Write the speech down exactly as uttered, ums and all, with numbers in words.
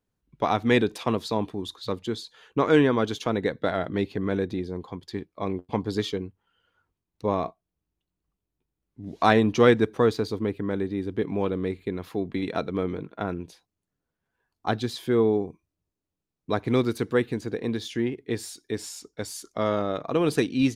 but I've made a ton of samples because I've just, not only am I just trying to get better at making melodies and competi- on composition, but I enjoy the process of making melodies a bit more than making a full beat at the moment. And I just feel like in order to break into the industry, it's it's, it's uh I don't want to say easy